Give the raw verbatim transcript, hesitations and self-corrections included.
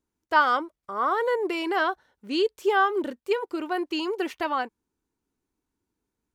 ताम् आनन्देन वीथ्यां नृत्यं कुर्वन्तीं दृष्टवान्।